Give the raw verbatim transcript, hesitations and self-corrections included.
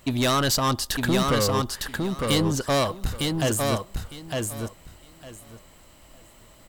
Giannis Antetokounmpo ends up ends as up the, as the